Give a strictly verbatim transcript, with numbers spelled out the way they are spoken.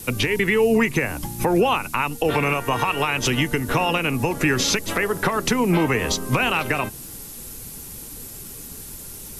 A J D V O weekend. For one, I'm opening up the hotline so you can call in and vote for your six favorite cartoon movies. Then I've got a